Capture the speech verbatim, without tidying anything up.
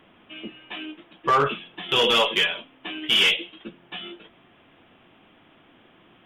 First Philadelphia, P A.